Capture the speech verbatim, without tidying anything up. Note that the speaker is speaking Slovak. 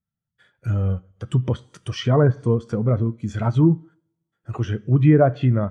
tá tuposť, to šialenstvo z tej obrazovky zrazu akože udiera ti na